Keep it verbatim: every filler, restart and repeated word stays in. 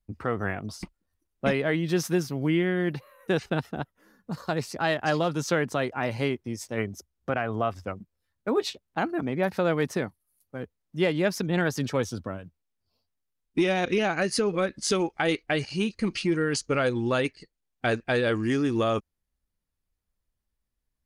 programs? Like, are you just this weird? I, I love the story. It's like, I hate these things, but I love them. Which, I don't know, maybe I feel that way too. But yeah, you have some interesting choices, Brian. Yeah, yeah. So, uh, so I, I hate computers, but I like, I, I really love